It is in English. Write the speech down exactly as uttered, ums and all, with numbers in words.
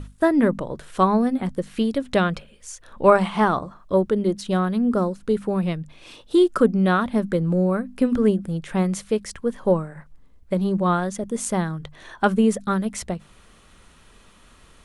thunderbolt fallen at the feet of Dantes, or hell opened its yawning gulf before him, he could not have been more completely transfixed with horror than he was at the sound of these unexpected